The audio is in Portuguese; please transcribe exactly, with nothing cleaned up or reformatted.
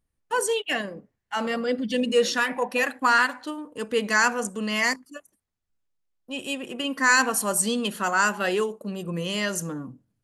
Sozinha. A minha mãe podia me deixar em qualquer quarto, eu pegava as bonecas e, e- e brincava sozinha e falava eu comigo mesma.